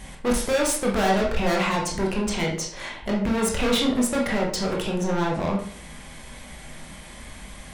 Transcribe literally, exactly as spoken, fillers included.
With this, the bridal pair had to be content, and be as patient as they could till the king's arrival.